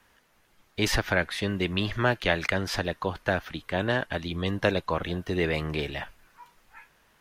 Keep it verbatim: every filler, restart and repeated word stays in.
Esa fracción de misma que alcanza la costa africana alimenta la corriente de Benguela.